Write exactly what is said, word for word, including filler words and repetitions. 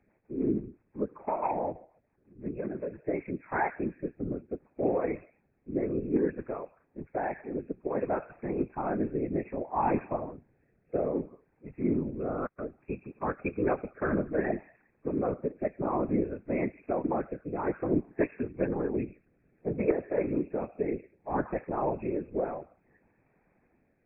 we recall the vegetation tracking system was deployed many years ago. In fact, it was deployed about the same time as the initial iPhone. So if you uh, keep, are keeping up with current events, you'll note that technology has advanced so much that the iPhone six has been released. The D S A needs to update our technology as well.